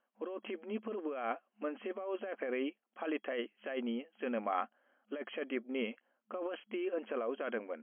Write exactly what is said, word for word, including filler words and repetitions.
रथिबनि फोरबोआ मोनसेबाव जाफेरै फालिथाय जायनि जोनोमा लक्षद्वीपनि कवरत्ती ओनसोलाव जादोंमोन।